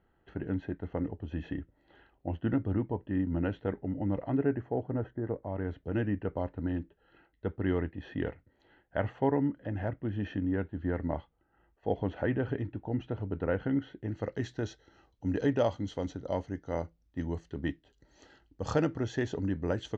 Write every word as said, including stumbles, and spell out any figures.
vir die insette van die oppositie. Ons doen 'n beroep op die minister om onder andere die volgende sleutelareas binne die departement te prioritiseer. Hervorm en herposisioneer die weermag volgens huidige en toekomstige bedreigings en vereistes om die uitdagings van Suid-Afrika die hoof te bied. Begin 'n proses om die beleidsverklaring